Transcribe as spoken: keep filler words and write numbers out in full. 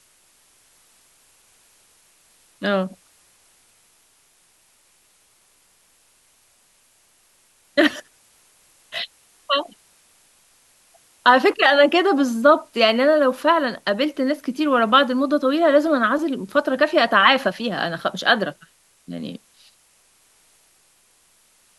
اه. على فكرة أنا كده بالظبط، يعني أنا لو فعلا قابلت ناس كتير ورا بعض لمدة طويلة لازم أنعزل فترة كافية أتعافى فيها، أنا خ... مش قادرة يعني.